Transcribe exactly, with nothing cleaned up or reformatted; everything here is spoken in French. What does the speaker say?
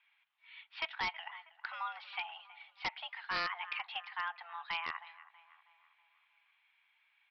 Cette règle, comme on le sait, s'appliquera à la cathédrale de Montréal.